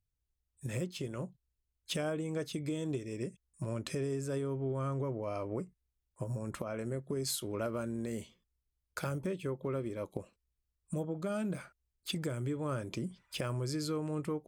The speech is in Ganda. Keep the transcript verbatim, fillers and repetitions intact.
naye kino kyalinga kigenderere mu ntereeza y'obuwangwa bwabwe omuntu aleme kwesuula banne. Kampe ekyokulabirako. Mu Buganda kigambibwa nti kya muzizo omuntu